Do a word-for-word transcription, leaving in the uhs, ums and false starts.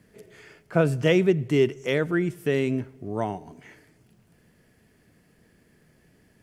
Because David did everything wrong.